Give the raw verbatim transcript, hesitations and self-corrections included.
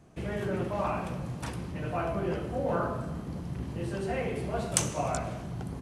Greater than a five. And if I put in a four, it says, hey, it's less than a five.